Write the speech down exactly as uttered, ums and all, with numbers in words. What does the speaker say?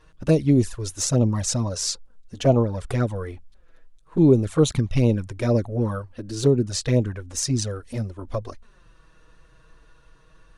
but that youth was the son of Marcellus, the general of cavalry, who in the first campaign of the Gallic War had deserted the standard of the Caesar and the Republic.